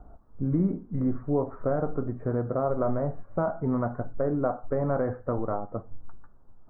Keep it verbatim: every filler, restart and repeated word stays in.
Lì gli fu offerto di celebrare la messa in una cappella appena restaurata.